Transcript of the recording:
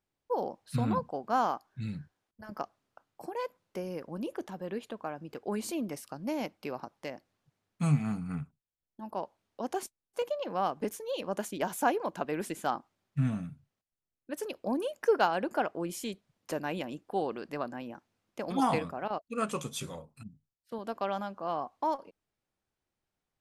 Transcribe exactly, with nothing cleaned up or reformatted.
とそのうん、子がうん。なんか「これってお肉食べる人から見て美味しいんですかね？」って言わはって、うんうんうん。なんか私的には別に私野菜も食べるしさ、うん。別にお肉があるから美味しいじゃないやん、イコールではないやんって思ってるまあ、から、それはちょっと違う。うん。そうだからなんかあ